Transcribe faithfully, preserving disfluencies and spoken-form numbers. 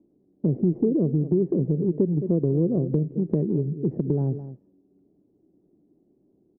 As he said of his days as an intern before the world of banking fell in, it's a blast.